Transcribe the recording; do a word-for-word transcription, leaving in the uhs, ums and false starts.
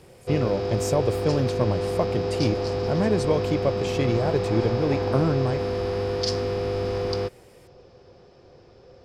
funeral and sell the fillings from my fucking teeth, I might as well keep up the shitty attitude and really earn my